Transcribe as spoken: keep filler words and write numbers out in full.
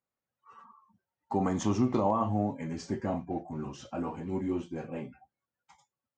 Comenzó su trabajo en este campo con los halogenurios de Reina.